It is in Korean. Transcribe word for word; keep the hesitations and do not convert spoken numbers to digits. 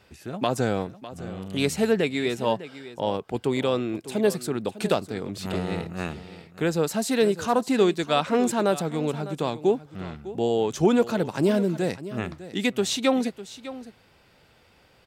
있어요? 맞아요. 맞아요. 음. 이게 색을 내기 위해서 어, 보통 이런 천연색소를 넣기도 않대요 음식에. 음, 음. 그래서 사실은 이 카로티노이드가 항산화 작용을 하기도 하고 음. 뭐 좋은 역할을 많이 하는데 음. 이게 또 식용색